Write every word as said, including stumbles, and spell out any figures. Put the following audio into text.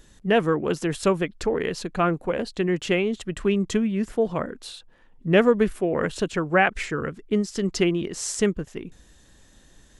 Never was there so victorious a conquest interchanged between two youthful hearts. Never before such a rapture of instantaneous sympathy.